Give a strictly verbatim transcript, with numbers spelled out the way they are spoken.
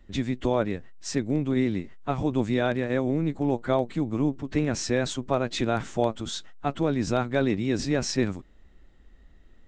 de Vitória. Segundo ele, a rodoviária é o único local que o grupo tem acesso para tirar fotos, atualizar galerias e acervo.